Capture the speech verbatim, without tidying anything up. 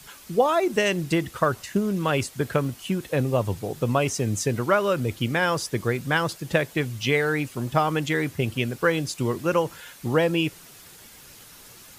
Why then did cartoon mice become cute and lovable? The mice in Cinderella, Mickey Mouse, The Great Mouse Detective, Jerry from Tom and Jerry, Pinky and the Brain, Stuart Little, Remy